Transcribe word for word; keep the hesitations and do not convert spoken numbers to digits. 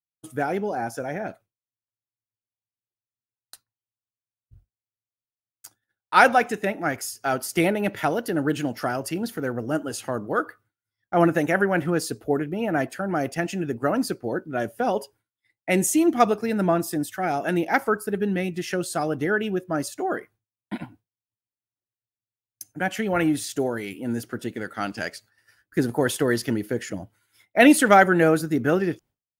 valuable asset I have. I'd like to thank my outstanding appellate and original trial teams for their relentless hard work. I want to thank everyone who has supported me, and I turn my attention to the growing support that I've felt and seen publicly in the months since trial, and the efforts that have been made to show solidarity with my story. I'm not sure you want to use story in this particular context, because of course stories can be fictional. Any survivor knows that the ability to